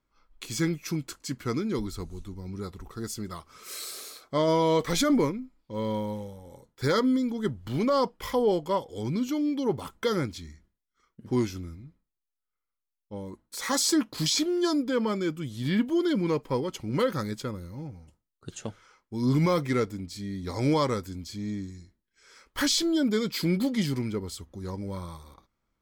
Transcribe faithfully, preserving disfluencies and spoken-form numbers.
기생충 특집편은 여기서 모두 마무리하도록 하겠습니다. 어, 다시 한번 어, 대한민국의 문화 파워가 어느 정도로 막강한지 보여주는 어, 사실 구십 년대만 해도 일본의 문화 파워가 정말 강했잖아요. 그렇죠. 뭐 음악이라든지 영화라든지 팔십 년대는 중국이 주름 잡았었고 영화